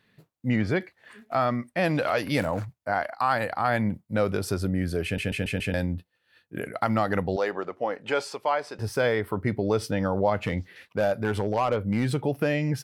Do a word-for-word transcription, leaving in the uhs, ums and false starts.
music. Um, and, uh, you know, I, I know this as a musician, and I'm not going to belabor the point. Just suffice it to say for people listening or watching that there's a lot of musical things